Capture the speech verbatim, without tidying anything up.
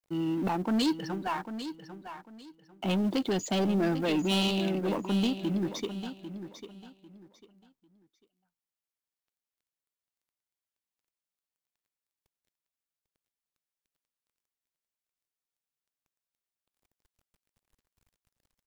ừm, bán con nít ở trong giá con nít ở trong giá con nít ở trong em thích là xem nhưng mà về nghe bọn con nít thì nhiều chuyện lắm.